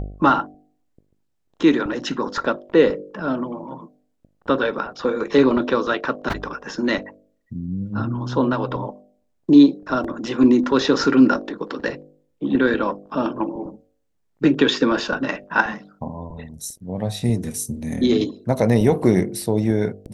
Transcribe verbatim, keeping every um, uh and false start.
まあ、給料の一部を使って、あの、例えばそういう英語の教材買ったりとかですね、あのそんなことにあの自分に投資をするんだということで、いろいろあの勉強してましたね。はい。ああ、素晴らしいですね。いえいえ。なんかね、よくそういう